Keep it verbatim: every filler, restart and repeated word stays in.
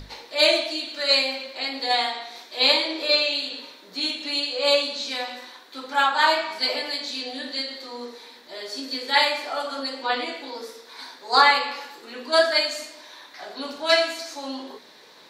A T P and uh, N A D P H to provide the energy needed to uh, synthesize organic molecules like glucose, glucose from